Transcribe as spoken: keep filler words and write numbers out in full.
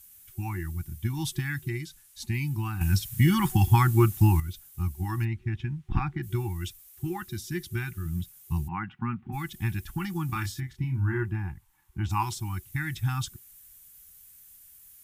Foyer with a dual staircase, stained glass, beautiful hardwood floors, a gourmet kitchen, pocket doors, four to six bedrooms, a large front porch, and a twenty-one by sixteen rear deck. There's also a carriage house